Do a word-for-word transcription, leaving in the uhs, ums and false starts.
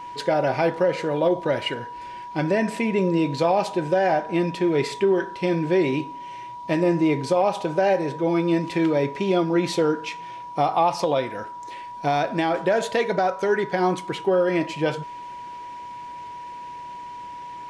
It's got a high pressure, a low pressure. I'm then feeding the exhaust of that into a Stewart ten V, and then the exhaust of that is going into a P M Research uh, oscillator. Uh, now it does take about thirty pounds per square inch just